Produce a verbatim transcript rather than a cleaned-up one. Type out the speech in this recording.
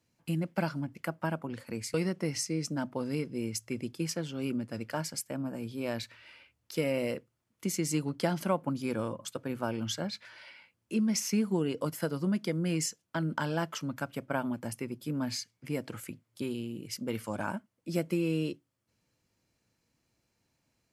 Είναι πραγματικά πάρα πολύ χρήσιμο. Το είδατε εσείς να αποδίδει στη δική σας ζωή με τα δικά σας θέματα υγείας και τη συζύγου και ανθρώπων γύρω στο περιβάλλον σας. Είμαι σίγουρη ότι θα το δούμε κι εμείς αν αλλάξουμε κάποια πράγματα στη δική μας διατροφική συμπεριφορά, γιατί